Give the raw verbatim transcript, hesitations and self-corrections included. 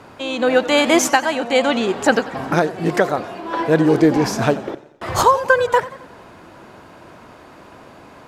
の予定でしたが、予定通りちゃんとはいみっかかんやる予定です。はい。本当にた